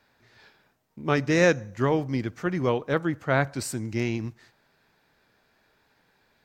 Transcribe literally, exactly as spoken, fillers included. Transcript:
My dad drove me to pretty well every practice and game.